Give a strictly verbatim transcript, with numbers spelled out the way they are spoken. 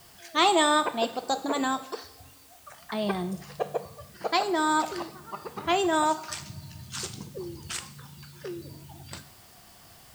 Hi, Nok. Naiputot naman, Nok. Ayan. Hi, Nok. Hi, Nok.